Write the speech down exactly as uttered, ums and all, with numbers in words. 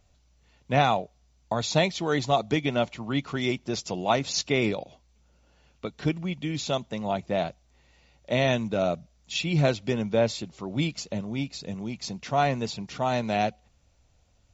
Now, our sanctuary is not big enough to recreate this to life scale, but could we do something like that? And uh, she has been invested for weeks and weeks and weeks in trying this and trying that.